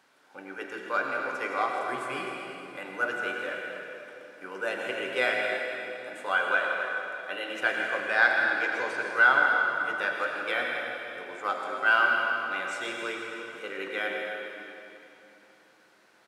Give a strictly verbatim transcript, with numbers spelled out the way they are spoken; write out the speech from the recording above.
When you hit this button, it will take off three feet and levitate there. You will then hit it again and fly away. And anytime you come back and you get close to the ground, you hit that button again, it will drop to the ground, land safely, hit it again,